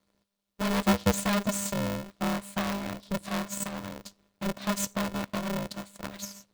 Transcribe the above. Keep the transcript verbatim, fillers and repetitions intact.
Whenever he saw the sea or a fire, he fell silent and passed by their elemental force.